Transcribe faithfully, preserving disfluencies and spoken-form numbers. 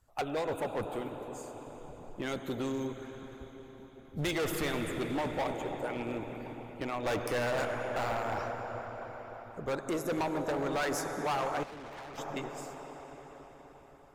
a lot of opportunities, you know, to do bigger films with more budget and, you know, like, uh, uh, but it's the moment I realize, wow, I can catch this.